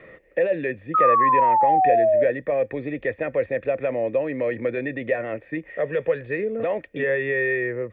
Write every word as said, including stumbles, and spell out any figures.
Elle, elle l'a dit qu'elle avait eu des rencontres, puis elle a dit, aller poser les questions à Paul Saint-Pierre Plamondon. Il m'a, il m'a donné des garanties. Elle voulait pas le dire, là. Donc, il, il, il